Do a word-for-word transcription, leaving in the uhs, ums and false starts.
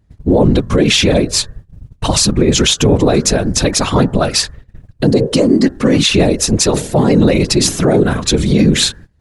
One depreciates, possibly is restored later and takes a high place, and again depreciates until finally it is thrown out of use.